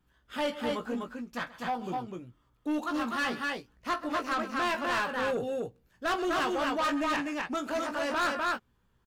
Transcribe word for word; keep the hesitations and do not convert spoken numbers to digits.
ให้กูมาขึ้นมาขึ้นจากห้องมึงกูก็ทำให้ถ้ากูไม่ทำแม่ก็ด่ากูแล้วมึงวันวันนึงอ่ะมึงเคยทำอะไรบ้าง